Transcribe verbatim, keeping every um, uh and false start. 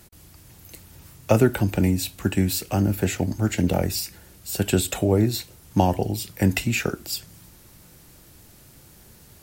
Other companies produce unofficial merchandise such as toys, models, and T-shirts.